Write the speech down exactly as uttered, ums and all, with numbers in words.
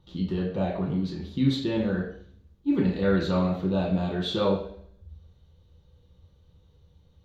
he did back when he was in Houston or even in Arizona for that matter. So